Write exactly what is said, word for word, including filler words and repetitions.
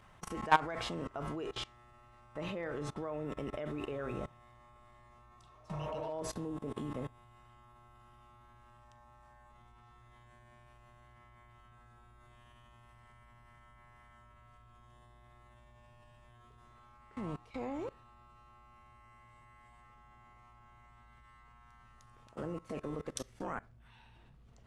the direction of which the hair is growing in every area to make it all smooth and even. Okay. Let me take a look at the front.